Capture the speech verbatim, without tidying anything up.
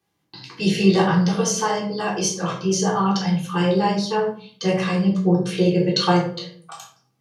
Wie viele andere Salbler ist auch diese Art ein Freilaicher, der keine Brutpflege betreibt.